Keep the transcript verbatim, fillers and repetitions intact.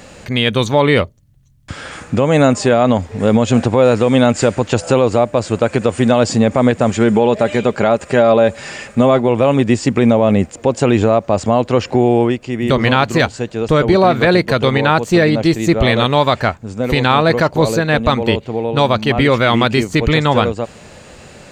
nije dozvolio. Dominancia, áno, môžem to povedať, dominancia počas celého zápasu. Takéto finále si nepamätám, že by bolo takéto krátke, ale Novák bol veľmi disciplinovaný po celý zápas. Mal trošku výkyvy. Dominacija. To je bila velika dominacija i disciplina Novaka. Finale kakvo se ne pamti. Novak je bio veoma disciplinovan.